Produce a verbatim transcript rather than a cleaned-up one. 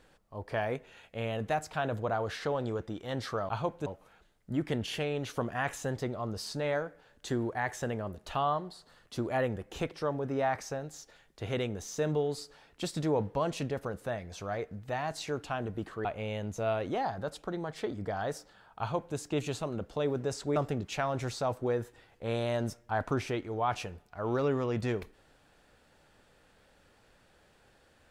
okay? And that's kind of what I was showing you at the intro. I hope that you can change from accenting on the snare to accenting on the toms, to adding the kick drum with the accents, to hitting the cymbals, just to do a bunch of different things, right? That's your time to be creative. And uh, yeah, that's pretty much it, you guys. I hope this gives you something to play with this week, something to challenge yourself with, and I appreciate you watching. I really, really do.